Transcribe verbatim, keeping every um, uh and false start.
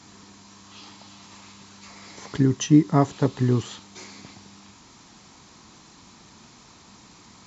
включи авто плюс